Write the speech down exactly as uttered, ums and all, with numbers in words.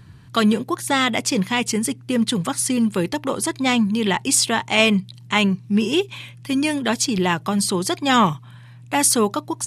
Có những quốc gia đã triển khai chiến dịch tiêm chủng vaccine với tốc độ rất nhanh như là Israel, Anh, Mỹ, thế nhưng đó chỉ là con số rất nhỏ. Đa số các quốc